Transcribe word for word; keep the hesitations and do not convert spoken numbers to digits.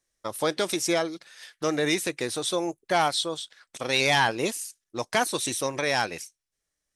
Una fuente oficial donde dice que esos son casos reales. Los casos sí son reales.